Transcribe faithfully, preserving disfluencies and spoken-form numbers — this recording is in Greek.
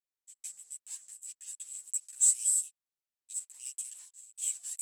Έμενε πάντα δίπλα του για να την προσέχει. Για πολύ καιρό είχε μάθει